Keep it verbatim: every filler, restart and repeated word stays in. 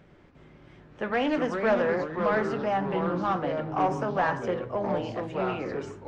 The reign of his brother, Marzaban bin Muhammad, also lasted only a few years.